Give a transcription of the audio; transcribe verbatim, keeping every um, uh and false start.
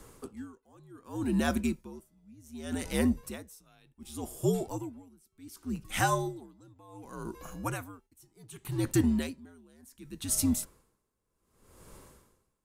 But you're on your own to navigate both Louisiana and Deadside, which is a whole other world that's basically hell or limbo or, or whatever. It's an interconnected nightmare landscape that just seems